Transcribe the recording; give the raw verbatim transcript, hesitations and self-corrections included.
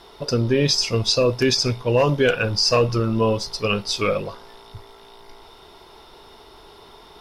North and east from southeastern Colombia and southernmost Venezuela.